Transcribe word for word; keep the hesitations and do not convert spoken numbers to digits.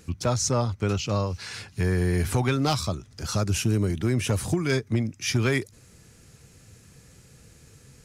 טסה, בין השאר פוגל נחל, אחד השירים הידועים שהפכו למין שירי